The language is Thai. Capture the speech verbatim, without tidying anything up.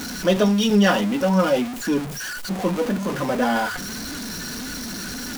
ไม่ต้องยิ่งใหญ่ไม่ต้องอะไรคือทุกคนก็เป็นคนธรรมดา